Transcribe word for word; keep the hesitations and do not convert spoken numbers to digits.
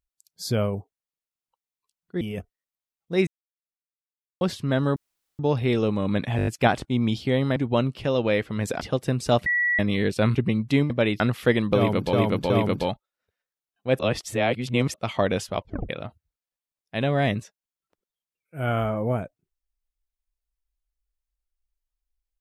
So, yeah. Lazy. Most memorable Halo moment has got to be me hearing my dude one kill away from his tilt himself in ears after being doomed, but he's unfriggin' believable, believable, believable. With us to say, I use names the hardest while playing Halo. I know Ryan's. Uh, what?